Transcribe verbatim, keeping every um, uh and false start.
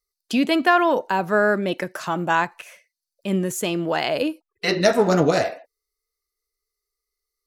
Do you think that'll ever make a comeback in the same way? It never went away.